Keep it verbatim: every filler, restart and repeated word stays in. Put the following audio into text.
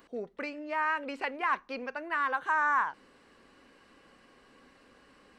หูปริงย่างดิฉันอยากกินมาตั้งนานแล้วค่ะ